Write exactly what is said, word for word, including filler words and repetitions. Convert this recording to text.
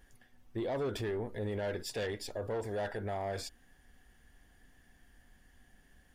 The other two, in the United States, are both recognized